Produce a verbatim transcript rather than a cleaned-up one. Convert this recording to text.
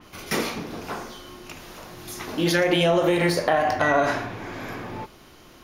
These are the elevators at uh,